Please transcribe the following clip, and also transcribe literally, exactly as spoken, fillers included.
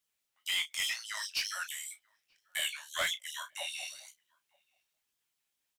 Begin your journey and write your own.